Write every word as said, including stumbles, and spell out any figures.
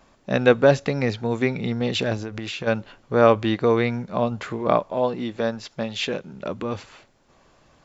And the best thing is moving image exhibition will be going on throughout all events mentioned above.